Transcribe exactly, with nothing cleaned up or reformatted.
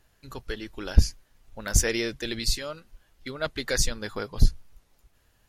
Cinco películas, una serie de televisión y una aplicación de juegos.